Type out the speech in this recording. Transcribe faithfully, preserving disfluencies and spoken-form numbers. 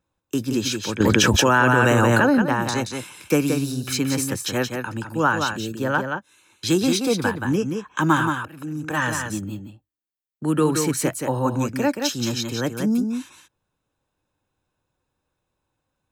I když podle čokoládového kalendáře, který jí přinesl čert a Mikuláš, věděla, že ještě dva dny a má první prázdniny. Budou sice o hodně kratší než ty letní,